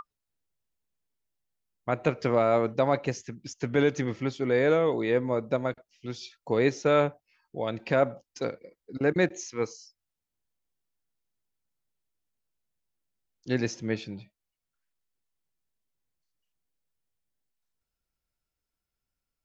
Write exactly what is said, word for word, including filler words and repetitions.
ما انت بتبقى قدامك استابيليتي بفلوس قليلة، ويا اما قدامك فلوس كويسة وانكابت ليميتس بس. ايه الاستيميشن دي؟